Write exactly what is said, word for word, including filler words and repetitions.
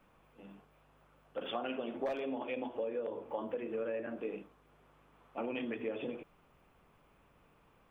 eh, personal con el cual hemos, hemos podido contar y llevar adelante algunas investigaciones que